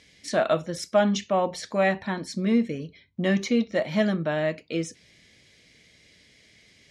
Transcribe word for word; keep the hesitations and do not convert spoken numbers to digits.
of the SpongeBob SquarePants movie noted that Hillenburg is